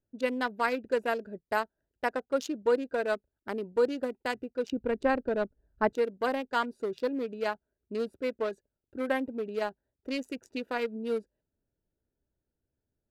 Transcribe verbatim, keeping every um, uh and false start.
जेन्ना वायट गजाल घडटा ताका कशी बरी करप आनी बरी घडटा ती कशी प्रचार करप हाचेर बरें काम social media, news papers, prudent media, three sixty five news